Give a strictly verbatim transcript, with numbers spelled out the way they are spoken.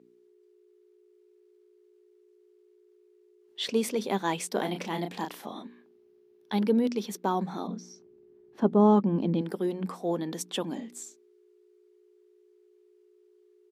Schließlich erreichst du eine kleine Plattform. Ein gemütliches Baumhaus, verborgen in den grünen Kronen des Dschungels.